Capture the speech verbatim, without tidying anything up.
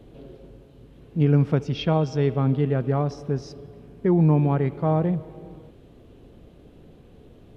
Îl înfățișează Evanghelia de astăzi pe un om oarecare